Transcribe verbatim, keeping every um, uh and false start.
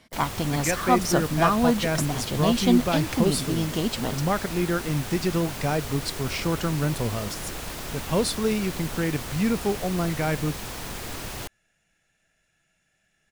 acting as hubs of knowledge, imagination, and community engagement. The market leader in digital guidebooks for short-term rental hosts. With Hostfully, you can create a beautiful online guidebook